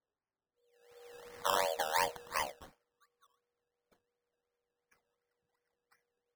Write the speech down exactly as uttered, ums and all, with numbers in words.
On the right pipe.